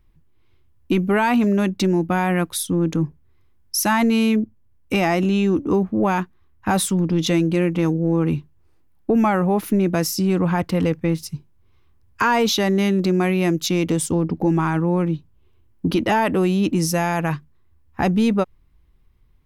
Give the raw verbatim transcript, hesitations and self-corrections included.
Ibrahim noddi Mubarak suudu. Sani e Aliyu ɗo huwa ha suudu jangirde woore. Umar hofni Basiru ha telepeti. Aisha neldi Maryam ceede sodugo marori. Giɗaɗo yiɗi Zara. Habiba